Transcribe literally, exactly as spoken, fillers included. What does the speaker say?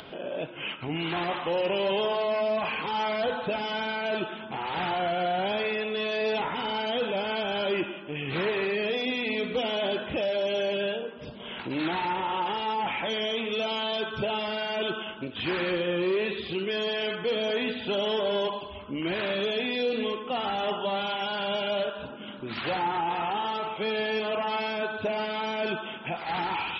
مطروحة العين عليه بكت ناحلة الجسم بسوق من قضت زافرة الأحشاء